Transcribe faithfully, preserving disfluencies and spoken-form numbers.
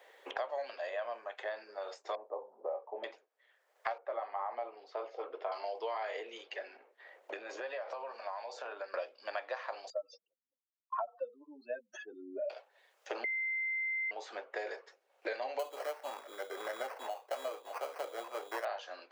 متابعه من ايام ما كان ستاند اب كوميدي، حتى لما عمل المسلسل بتاع موضوع عائلي كان بالنسبه لي يعتبر من العناصر اللي منجحها المسلسل. حتى دوره زاد في في الموسم الثالث، لانهم برضو شافوا ان الناس مهتمه بالمسلسل بنسبه كبيره عشان